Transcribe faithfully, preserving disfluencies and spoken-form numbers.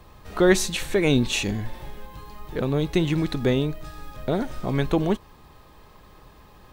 Curse diferente. Eu não entendi muito bem. Hã? Aumentou muito.